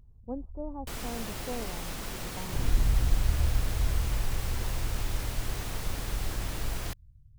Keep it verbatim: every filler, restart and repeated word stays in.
One still has time before one to be bound.